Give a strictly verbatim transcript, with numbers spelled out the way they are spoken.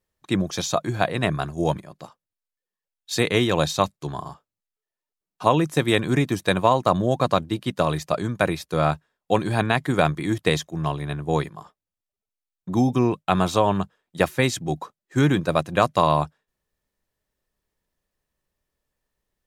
tutkimuksessa yhä enemmän huomiota. Se ei ole sattumaa. Hallitsevien yritysten valta muokata digitaalista ympäristöä on yhä näkyvämpi yhteiskunnallinen voima. Google, Amazon ja Facebook hyödyntävät dataa